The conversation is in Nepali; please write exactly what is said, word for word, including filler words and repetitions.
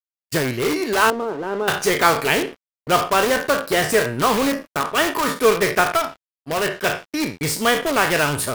जहिले लामा लामा चेकआउटलाई र पर्याप्त क्यासियर नहुने तपाईको स्टोर देख्दा त मलाई कति विस्मय पो लागेर आउँछ।